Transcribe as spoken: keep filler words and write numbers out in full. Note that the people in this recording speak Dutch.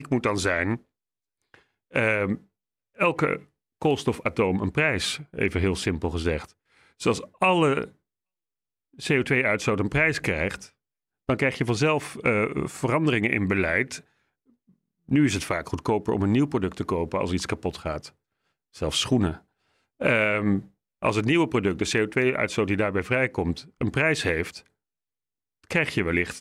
moet dan zijn, uh, elke koolstofatoom een prijs, even heel simpel gezegd. Dus als alle C O twee uitstoot een prijs krijgt, dan krijg je vanzelf uh, veranderingen in beleid. Nu is het vaak goedkoper om een nieuw product te kopen als iets kapot gaat. Zelfs schoenen. Um, als het nieuwe product, de C O twee uitstoot die daarbij vrijkomt, een prijs heeft, krijg je wellicht